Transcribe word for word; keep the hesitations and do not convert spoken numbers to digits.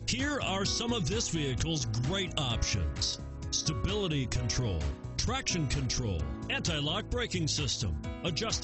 Here are some of this vehicle's great options: stability control, traction control, anti-lock braking system, adjustable